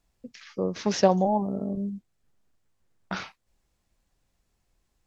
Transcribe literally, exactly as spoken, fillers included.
F- Foncièrement, euh,